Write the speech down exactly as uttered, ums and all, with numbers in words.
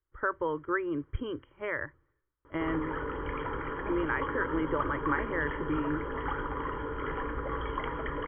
purple, green, pink hair. And, I mean, I certainly don't like my hair to be